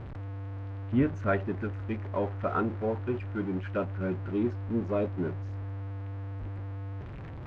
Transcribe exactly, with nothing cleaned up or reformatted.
Hier zeichnete Frick auch verantwortlich für den Stadtteil Dresden-Seidnitz.